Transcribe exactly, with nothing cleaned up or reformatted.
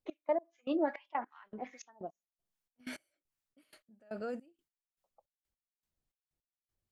ثلاث سنين ونجحت عن عن آخر سنة بس. للدرجة دي!